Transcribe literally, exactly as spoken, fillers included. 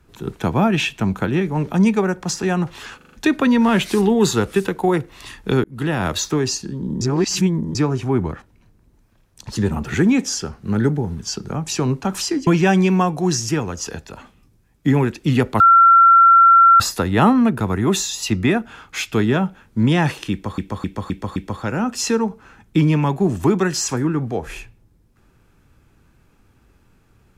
товарищи, там, коллеги, он, они говорят постоянно: ты понимаешь, ты лузер, ты такой э, глявс, то есть делай, делай выбор. Тебе надо жениться на любовнице, да, все, ну так все делают. Но я не могу сделать это. И он говорит, и я постоянно говорю себе, что я мягкий по, по, по, по, по характеру и не могу выбрать свою любовь.